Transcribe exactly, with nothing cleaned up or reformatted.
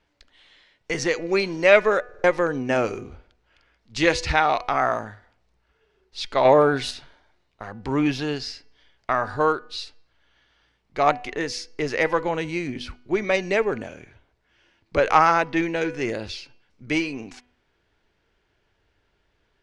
is that we never ever know just how our scars, our bruises, our hurts, God is, is ever going to use. We may never know. But I do know this, being